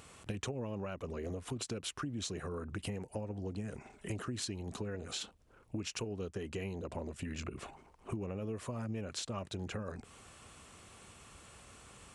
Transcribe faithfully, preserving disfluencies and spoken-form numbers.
They tore on rapidly, and the footsteps previously heard became audible again, increasing in clearness, which told that they gained upon the fugitive, who in another five minutes stopped and turned.